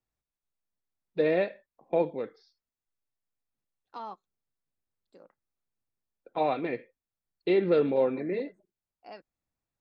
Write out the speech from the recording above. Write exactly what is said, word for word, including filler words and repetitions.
D. Hogwarts. A diyorum. A net. Ilvermorny mi? Evet.